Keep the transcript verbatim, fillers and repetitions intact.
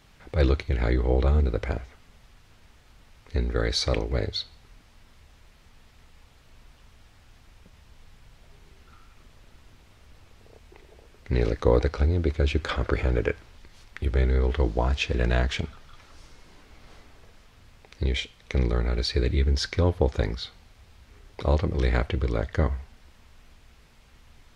by looking at how you hold on to the path in very subtle ways. And you let go of the clinging because you comprehended it. You've been able to watch it in action. And you can learn how to see that even skillful things ultimately have to be let go.